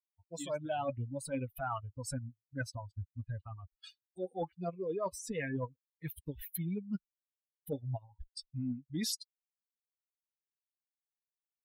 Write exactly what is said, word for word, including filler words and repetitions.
Och så en lärdom och så är det färdigt och sen nästa avsnitt något helt annat. Och, och när du då gör serier efter filmformat, mm. visst,